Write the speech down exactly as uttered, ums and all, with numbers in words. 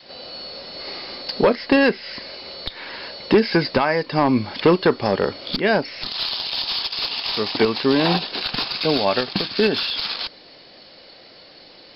What's this? This is diatom filter powder. Yes, for filtering the water for fish.